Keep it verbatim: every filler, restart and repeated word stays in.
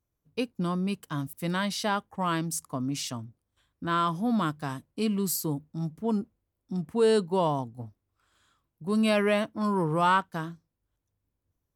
Economic and Financial Crimes Commission na-ahụ maka ịlụso mpụ mpụ ego ọgụ, gụnyere nrụrụ aka